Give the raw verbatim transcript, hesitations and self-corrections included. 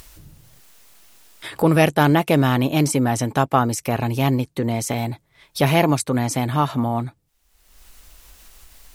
Kun vertaan näkemääni ensimmäisen tapaamiskerran jännittyneeseen ja hermostuneeseen hahmoon,